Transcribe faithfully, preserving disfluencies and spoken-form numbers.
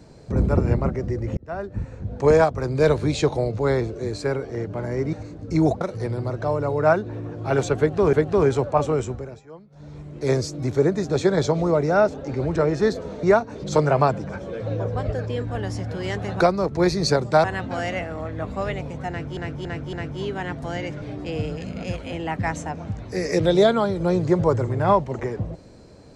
Aprender desde marketing digital, puede aprender oficios como puede eh, ser eh, panadería y buscar en el mercado laboral a los efectos de, efectos de esos pasos de superación en diferentes situaciones que son muy variadas y que muchas veces ya son dramáticas. ¿Por cuánto tiempo los estudiantes buscando después insertar van a poder, o los jóvenes que están aquí, aquí, aquí, aquí, van a poder eh, en la casa? Eh, en realidad no hay, no hay un tiempo determinado porque